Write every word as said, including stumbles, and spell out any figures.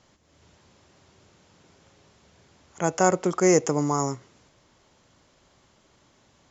ротару только этого мало